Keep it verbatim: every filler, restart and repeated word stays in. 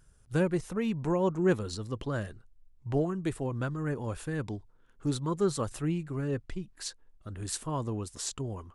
There be three broad rivers of the plain, born before memory or fable, whose mothers are three grey peaks, and whose father was the storm.